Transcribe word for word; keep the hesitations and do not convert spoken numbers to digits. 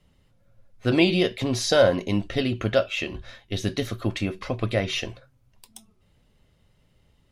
The immediate concern in pili production is the difficulty of propagation.